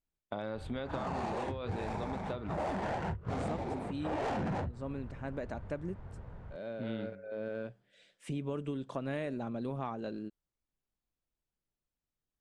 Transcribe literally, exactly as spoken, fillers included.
انا سمعت عنه اللي هو زي نظام التابلت. بالظبط، في نظام الامتحانات بقت على التابلت. امم. آه، في برضو القناة اللي عملوها على